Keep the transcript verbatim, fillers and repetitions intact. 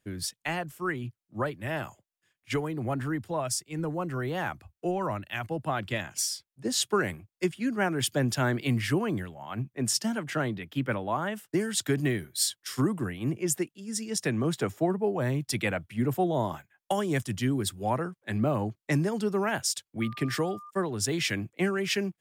News ad-free right now. Join Wondery Plus in the Wondery app or on Apple Podcasts. This spring, if you'd rather spend time enjoying your lawn instead of trying to keep it alive, there's good news. TruGreen is the easiest and most affordable way to get a beautiful lawn. All you have to do is water and mow, and they'll do the rest. Weed control, fertilization, aeration,